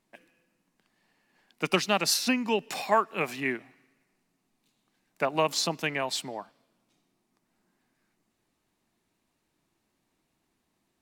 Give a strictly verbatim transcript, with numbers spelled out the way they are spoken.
That there's not a single part of you that loves something else more.